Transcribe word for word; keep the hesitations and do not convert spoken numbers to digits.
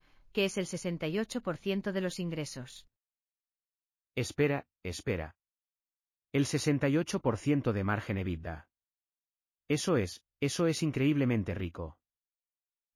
que es el sesenta y ocho por ciento de los ingresos. Espera, espera. El sesenta y ocho por ciento de margen EBITDA. Eso es, eso es increíblemente rico.